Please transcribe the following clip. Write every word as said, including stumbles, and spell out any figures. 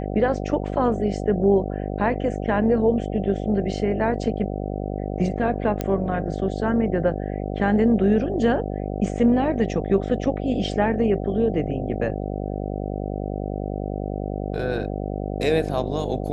Biraz çok fazla işte bu herkes kendi home stüdyosunda bir şeyler çekip dijital platformlarda, sosyal medyada kendini duyurunca isimler de çok. Yoksa çok iyi işler de yapılıyor dediğin gibi. Ee, evet abla, o